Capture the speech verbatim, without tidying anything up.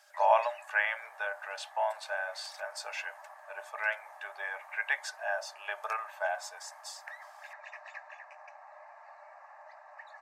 Gollum framed that response as censorship, referring to their critics as liberal fascists.